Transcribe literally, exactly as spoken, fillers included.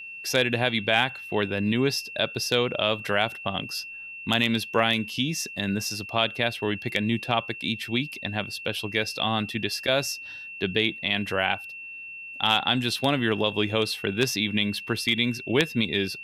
Excited to have you back for the newest episode of Draft Punks. My name is Brian Keese, and this is a podcast where we pick a new topic each week and have a special guest on to discuss, debate, and draft. Uh, I'm just one of your lovely hosts for this evening's proceedings. With me is